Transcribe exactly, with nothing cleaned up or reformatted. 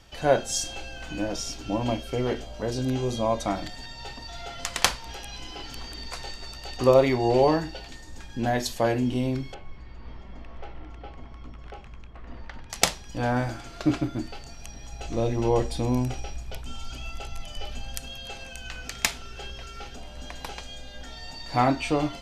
Cuts. Yes, one of my favorite Resident Evils of all time. Bloody Roar. Nice fighting game. Yeah. Bloody Roar too. Contra.